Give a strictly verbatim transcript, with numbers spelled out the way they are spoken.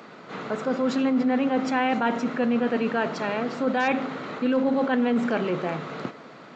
उसका social engineering अच्छा है, बातचीत करने का तरीका अच्छा है, सो दैट ये लोगों को कन्विंस कर लेता है।